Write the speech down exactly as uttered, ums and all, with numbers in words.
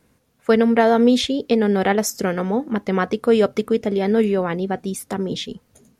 Fue nombrado Amici en honor al astrónomo, matemático y óptico italiano Giovanni Battista Amici.